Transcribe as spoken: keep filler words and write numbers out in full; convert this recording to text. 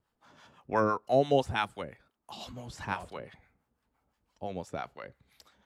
We're almost halfway. Almost halfway. Almost halfway.